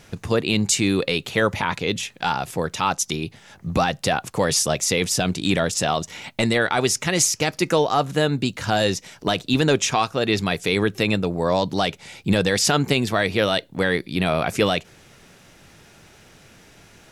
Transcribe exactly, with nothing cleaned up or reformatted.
put into a care package uh, for Tatsti, but uh, of course, like saved some to eat ourselves. And there, I was kind of skeptical of them because, like, even though chocolate is my favorite thing in the world, like, you know, there are some things where I hear like, where, you know, I feel like